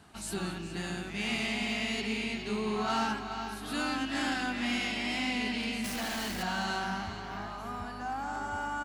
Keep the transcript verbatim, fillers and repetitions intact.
सुन मेरी दुआ सुन मेरी सदा।